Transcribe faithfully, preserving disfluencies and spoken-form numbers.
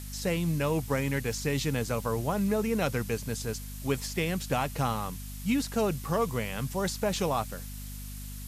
Same no-brainer decision as over one million other businesses with Stamps dot com. Use code PROGRAM for a special offer.